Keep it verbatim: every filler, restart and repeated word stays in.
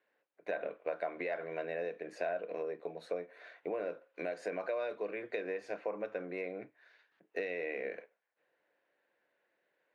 Claro, va a cambiar mi manera de pensar o de cómo soy. Y bueno, me- se me acaba de ocurrir que de esa forma también, eh,